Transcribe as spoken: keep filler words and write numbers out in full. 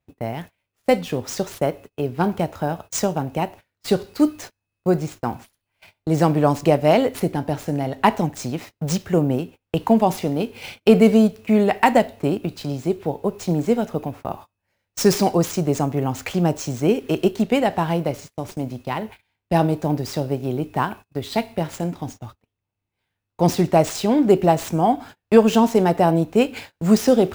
sept jours sur sept et vingt-quatre heures sur vingt-quatre sur toutes vos distances. Les ambulances Gavel, c'est un personnel attentif, diplômé et conventionné et des véhicules adaptés utilisés pour optimiser votre confort. Ce sont aussi des ambulances climatisées et équipées d'appareils d'assistance médicale permettant de surveiller l'état de chaque personne transportée. Consultation, déplacement, urgence et maternité, vous serez